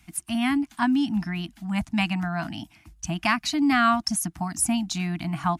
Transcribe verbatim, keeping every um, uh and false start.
It's and a meet and greet with Megan Moroney. Take action now to support Saint Jude and help